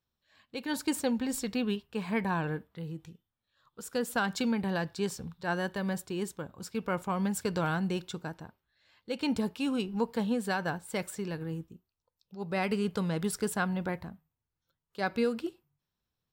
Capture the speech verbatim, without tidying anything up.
लेकिन उसकी सिंप्लिसिटी भी कहर ढाल रही थी। उसका सांचे में ढला जिस्म ज़्यादातर मैं स्टेज पर उसकी परफॉर्मेंस के दौरान देख चुका था, लेकिन ढकी हुई वो कहीं ज़्यादा सेक्सी लग रही थी। वो बैठ गई तो मैं भी उसके सामने बैठा। क्या पियोगी?